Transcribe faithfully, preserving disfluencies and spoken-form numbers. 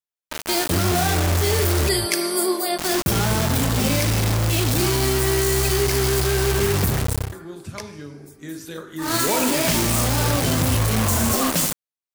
Is there is one